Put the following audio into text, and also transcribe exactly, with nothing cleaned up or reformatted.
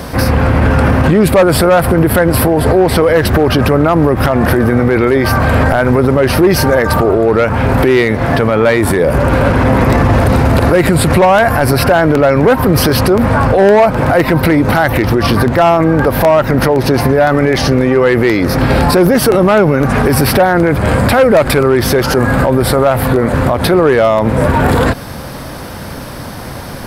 Used by the South African Defence Force, also exported to a number of countries in the Middle East, and with the most recent export order being to Malaysia. They can supply it as a standalone weapon system or a complete package, which is the gun, the fire control system, the ammunition, and the U A Vs. So this at the moment is the standard towed artillery system of the South African artillery arm.